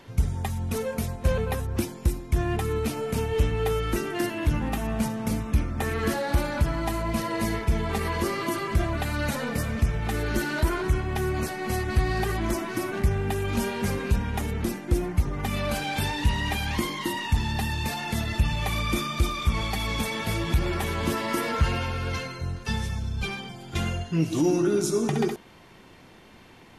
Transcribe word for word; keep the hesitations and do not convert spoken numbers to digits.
दूर जुल्फ